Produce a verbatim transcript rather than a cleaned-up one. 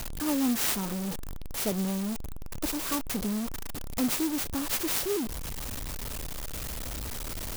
"Oh, I'm sorry," said Mary, "but I had to go," and she was fast asleep.